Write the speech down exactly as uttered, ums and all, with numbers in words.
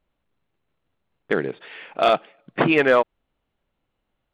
There it is. Uh, P and L